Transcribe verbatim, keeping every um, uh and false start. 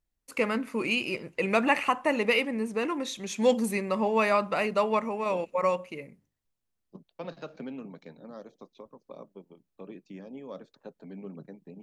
كمان فوقيه المبلغ حتى اللي باقي بالنسبة له مش مش مجزي ان هو يقعد بقى يدور هو وراك يعني. فانا خدت منه المكان، انا عرفت اتصرف بقى ب- بطريقتي يعني، وعرفت خدت منه المكان تاني.